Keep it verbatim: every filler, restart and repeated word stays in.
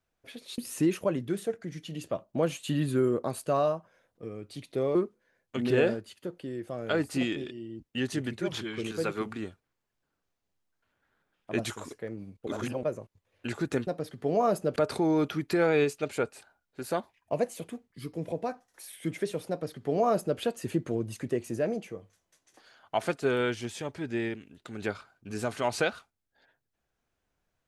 C'est, je crois, les deux seuls que j'utilise pas. Moi, j'utilise euh, Insta, euh, TikTok, Ok. mais euh, TikTok et, enfin, Ah euh, oui, Snap t'es- et, et YouTube et Twitter, Twitch, je euh, je connais pas les du avais tout. oubliés. Ah Et bah, du ça, coup, c'est quand même pour du la coup, mise en base, hein. du coup, t'aimes Snap, parce que pour moi, Snap. pas trop Twitter et Snapchat, c'est ça? En fait, surtout, je comprends pas ce que tu fais sur Snap, parce que pour moi, Snapchat, c'est fait pour discuter avec ses amis, tu vois. En fait, euh, je suis un peu des, comment dire, des influenceurs.